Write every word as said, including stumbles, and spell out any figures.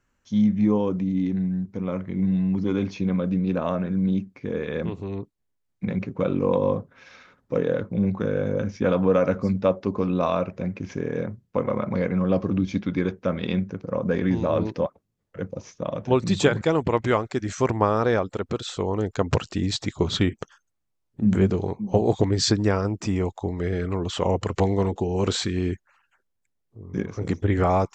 Chivio di, mh, per la- il Museo del Cinema di Milano, il M I C, e Mhm. neanche quello poi è comunque sia lavorare a contatto con l'arte, anche se poi vabbè, magari non la produci tu direttamente, però dai Mhm. risalto alle passate, Molti comunque cercano proprio anche di formare altre persone in campo artistico, sì. Vedo, mhm. o, o come insegnanti o come, non lo so, propongono corsi, eh, Sì, sì, anche sì. privati.